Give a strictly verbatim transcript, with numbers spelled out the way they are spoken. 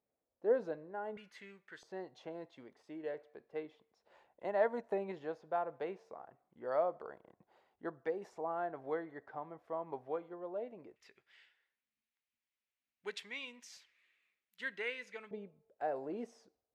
There's a ninety-two percent chance you exceed expectations. And everything is just about a baseline, your upbringing, your baseline of where you're coming from, of what you're relating it to. Which means your day is going to be at least